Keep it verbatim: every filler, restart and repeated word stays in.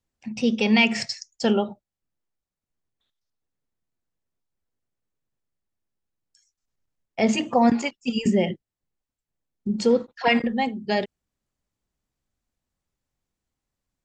ठीक है, नेक्स्ट चलो। ऐसी कौन सी चीज है जो ठंड में गर्म।